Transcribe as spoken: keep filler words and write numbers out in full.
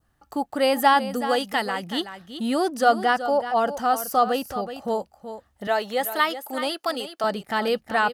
कुक्रेजा दुवैका लागि, यो जग्गाको अर्थ सबै थोक हो र यसलाई कुनै पनि तरिकाले प्राप्त